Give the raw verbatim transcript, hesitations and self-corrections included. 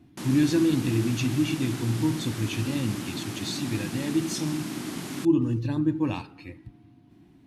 Curiosamente le vincitrici del concorso precedenti e successive alla Davidson furono entrambe polacche.